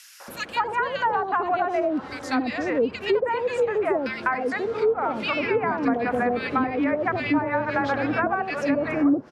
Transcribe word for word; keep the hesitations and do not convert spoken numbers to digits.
Ich bin super. Sophia, weil ihr seid mal hier. Ich habe zwei Jahre leider nicht dabei.